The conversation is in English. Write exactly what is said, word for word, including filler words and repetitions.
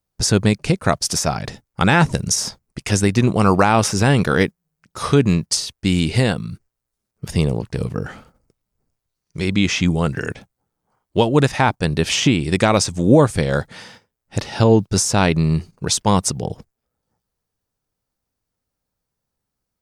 episode made Kekrops decide on Athens. Because they didn't want to rouse his anger, it couldn't be him. Athena looked over. Maybe she wondered, what would have happened if she, the goddess of warfare, had held Poseidon responsible?